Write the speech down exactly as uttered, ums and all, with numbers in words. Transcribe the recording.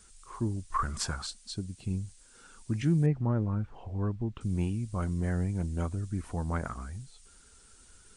"Cruel princess," said the King, "would you make my life horrible to me by marrying another before my eyes?"